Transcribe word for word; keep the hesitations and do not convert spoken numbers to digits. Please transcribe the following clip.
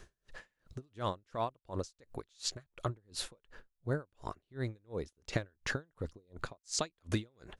Little John trod upon a stick which snapped under his foot, whereupon, hearing the noise, the tanner turned quickly and caught sight of the yeoman.